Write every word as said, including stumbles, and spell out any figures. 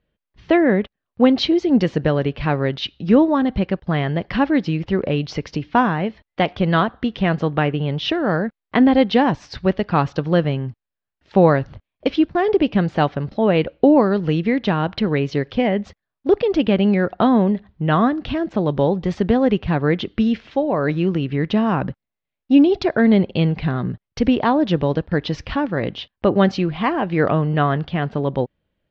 Third, when choosing disability coverage, you'll want to pick a plan that covers you through age sixty-five, that cannot be canceled by the insurer, and that adjusts with the cost of living. Fourth, if you plan to become self-employed or leave your job to raise your kids, look into getting your own non-cancelable disability coverage before you leave your job. You need to earn an income to be eligible to purchase coverage, but once you have your own non-cancelable